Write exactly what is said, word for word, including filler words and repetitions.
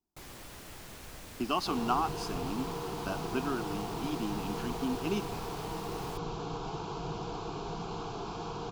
He's also not saying that literally eating and drinking anything